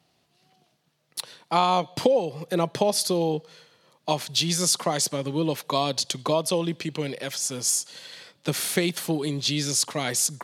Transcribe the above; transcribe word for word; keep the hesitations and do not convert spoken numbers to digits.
Uh, Paul, an apostle of Jesus Christ by the will of God, to God's holy people in Ephesus, the faithful in Jesus Christ,